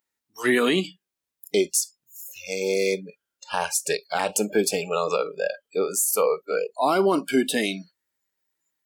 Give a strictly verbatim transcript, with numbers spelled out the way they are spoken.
Really? It's fantastic. I had some poutine when I was over there. It was so good. I want poutine.